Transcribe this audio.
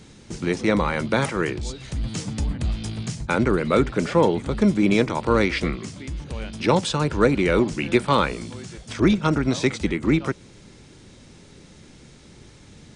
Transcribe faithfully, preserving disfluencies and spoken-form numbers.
lithium-ion batteries, and a remote control for convenient operation. Job site radio redefined, three hundred sixty degree